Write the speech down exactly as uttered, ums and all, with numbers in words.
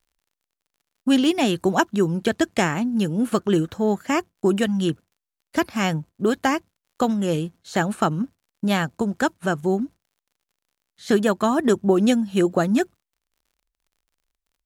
Nguyên lý này cũng áp dụng cho tất cả những vật liệu thô khác của doanh nghiệp, khách hàng, đối tác, công nghệ, sản phẩm, nhà cung cấp và vốn. Sự giàu có được bội nhân hiệu quả nhất